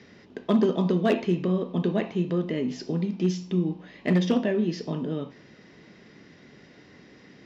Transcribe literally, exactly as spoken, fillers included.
On the on the white table on the white table there is only these two, and the strawberry is on a